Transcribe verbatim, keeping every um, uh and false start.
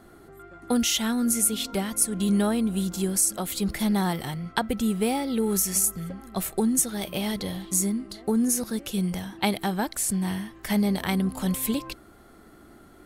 Und schauen Sie sich dazu die neuen Videos auf dem Kanal an. Aber die wehrlosesten auf unserer Erde sind unsere Kinder. Ein Erwachsener kann in einem Konflikt